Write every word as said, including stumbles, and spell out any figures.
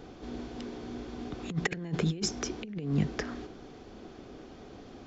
Интернет есть или нет?